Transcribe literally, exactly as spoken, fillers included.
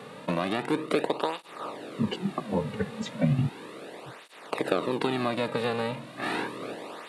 真逆ってこと？結構近いね。てか本当に真逆じゃない？